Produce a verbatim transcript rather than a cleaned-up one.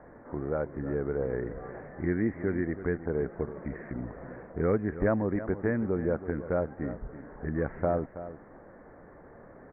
accusati gli ebrei. Il rischio di ripetere è fortissimo e oggi stiamo ripetendo gli attentati e gli assalti